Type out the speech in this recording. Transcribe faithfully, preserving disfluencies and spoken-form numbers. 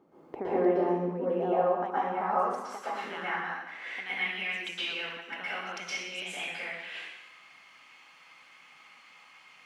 Paradigm Radio. I'm your host, Stephanie Napa, and I'm here in the studio with my co-host and news anchor,